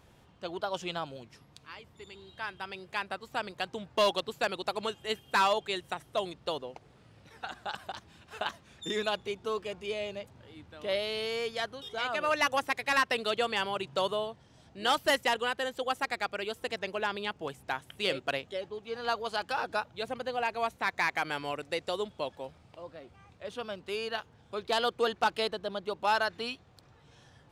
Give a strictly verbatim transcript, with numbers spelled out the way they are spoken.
¿Te gusta cocinar mucho? Ay, sí, me encanta, me encanta. Tú sabes, me encanta un poco. Tú sabes, me gusta como el sabor, el sazón y todo. Y una actitud que tiene. Que ella, tú sabes. Es que veo la guasacaca la tengo yo, mi amor, y todo. No sé si alguna tiene su guasacaca, pero yo sé que tengo la mía puesta, siempre. ¿Que, que tú tienes la guasacaca? Yo siempre tengo la guasacaca, mi amor, de todo un poco. Ok, eso es mentira. Porque a lo tú el paquete te metió para ti.